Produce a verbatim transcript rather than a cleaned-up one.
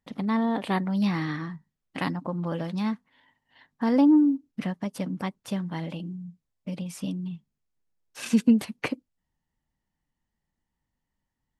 Terkenal Ranonya, Rano Kumbolonya paling berapa jam? Empat jam paling dari sini. Deket.